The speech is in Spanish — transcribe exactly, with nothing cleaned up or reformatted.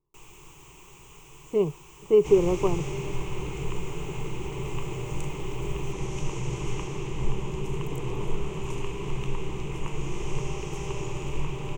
Sí, sí, sí, recuerdo.